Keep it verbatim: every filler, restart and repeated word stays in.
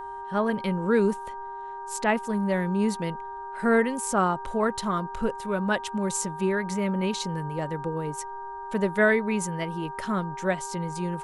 Helen and Ruth, stifling their amusement, heard and saw poor Tom put through a much more severe examination than the other boys, for the very reason that he had come dressed in his uniform.